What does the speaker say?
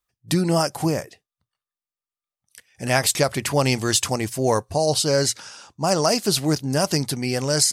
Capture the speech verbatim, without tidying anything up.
Do not quit. In Acts chapter twenty and verse twenty-four, Paul says, my life is worth nothing to me unless